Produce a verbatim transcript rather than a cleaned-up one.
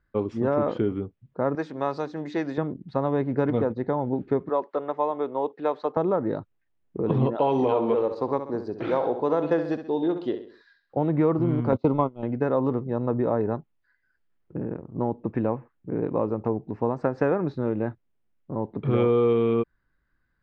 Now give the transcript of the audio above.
Balıklı çok Ya seviyorum. kardeşim ben sana şimdi bir şey diyeceğim. Sana belki garip Heh. gelecek ama bu köprü altlarına falan böyle nohut pilav satarlar ya. Böyle yine yine Allah Allah. amcalar sokak lezzeti. Ya o kadar lezzetli oluyor ki. Onu gördüm mü Hmm. kaçırmam yani. Gider alırım yanına bir ayran. Ee, nohutlu pilav. Ee, bazen tavuklu falan. Sen sever misin öyle nohutlu pilav? Ee,